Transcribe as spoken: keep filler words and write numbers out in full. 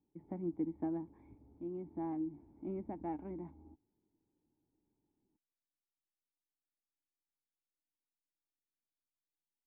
estar interesada en esa, en esa carrera.